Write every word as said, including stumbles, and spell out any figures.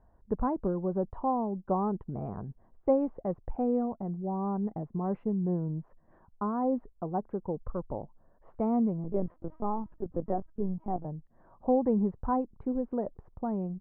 The piper was a tall, gaunt man, face as pale and wan as Martian moons, eyes electrical purple, standing against the soft of the dusking heaven, holding his pipe to his lips, playing,